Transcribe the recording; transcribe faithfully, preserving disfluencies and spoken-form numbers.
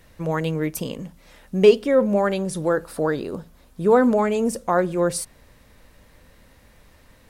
morning routine. Make your mornings work for you. Your mornings are your